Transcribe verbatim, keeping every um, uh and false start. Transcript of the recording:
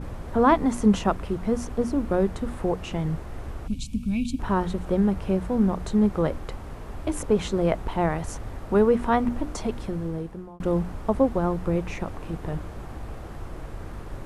Politeness in shopkeepers is a road to fortune, which the greater part of them are careful not to neglect, especially at Paris, where we find particularly the model of a well-bred shopkeeper.